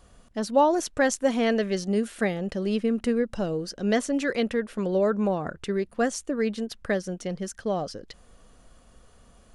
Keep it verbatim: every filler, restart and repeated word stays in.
As Wallace pressed the hand of his new friend to leave him to repose, a messenger entered from Lord Mar to request the regent's presence in his closet.